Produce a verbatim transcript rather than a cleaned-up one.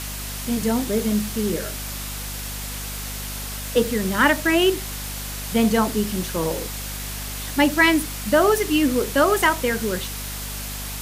then don't live in fear. If you're not afraid, then don't be controlled. My friends, those of you who, those out there who are